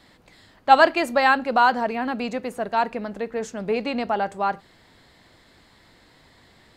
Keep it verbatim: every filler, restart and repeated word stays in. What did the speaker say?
तंवर के इस बयान के बाद हरियाणा बीजेपी सरकार के मंत्री कृष्ण बेदी ने पलटवार